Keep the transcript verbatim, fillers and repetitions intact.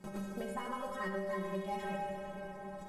ไม่ทราบว่าลูกค้าต้องการให้แก้ไข